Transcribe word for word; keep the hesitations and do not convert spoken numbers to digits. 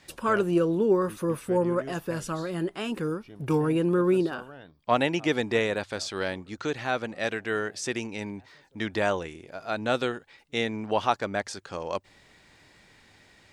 It's part of the allure for former F S R N anchor Dorian Marina. On any given day at F S R N, you could have an editor sitting in New Delhi, another in Oaxaca, Mexico.